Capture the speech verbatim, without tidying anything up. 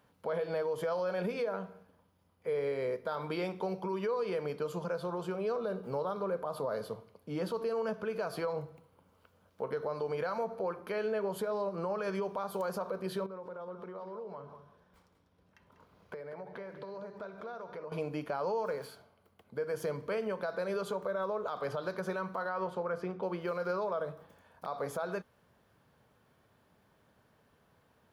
Pues el negociado de energía eh, también concluyó y emitió su resolución y orden, no dándole paso a eso. Y eso tiene una explicación, porque cuando miramos por qué el negociado no le dio paso a esa petición del operador privado Luma, tenemos que todos estar claros que los indicadores de desempeño que ha tenido ese operador, a pesar de que se le han pagado sobre cinco billones de dólares, a pesar de